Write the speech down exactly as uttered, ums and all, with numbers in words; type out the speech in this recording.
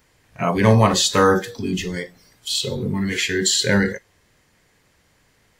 Uh, we don't want to starve the glue joint, so we want to make sure it's